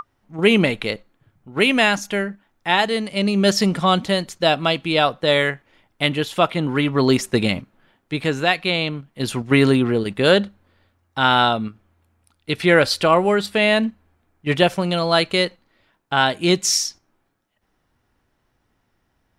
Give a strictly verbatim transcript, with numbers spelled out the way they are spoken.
remake it, remaster, add in any missing content that might be out there, and just fucking re-release the game. Because that game is really, really good. Um, if you're a Star Wars fan, you're definitely going to like it. Uh, it's